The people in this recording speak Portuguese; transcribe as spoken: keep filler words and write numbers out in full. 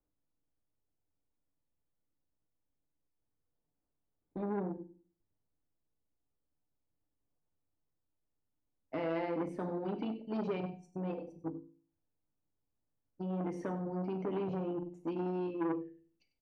Uhum. É, eles são muito inteligentes mesmo. Sim, eles são muito inteligentes. E